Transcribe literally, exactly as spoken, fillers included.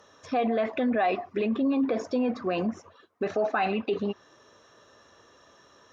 head left and right, blinking and testing its wings before finally taking